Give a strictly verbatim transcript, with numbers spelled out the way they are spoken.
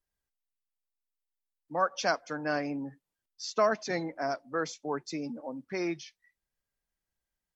Mark chapter nine, starting at verse fourteen on page